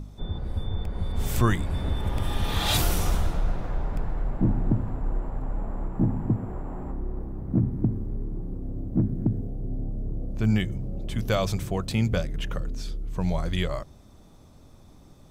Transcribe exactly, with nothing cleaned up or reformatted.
Free. The new two thousand fourteen baggage carts from Y V R.